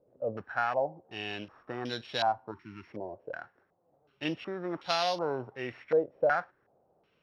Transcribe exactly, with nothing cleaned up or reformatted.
of the paddle and standard shaft versus a small shaft. In choosing a paddle, there's a straight shaft